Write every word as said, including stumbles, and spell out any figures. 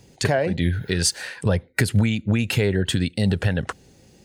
typically okay. do is like, because we we cater to the independent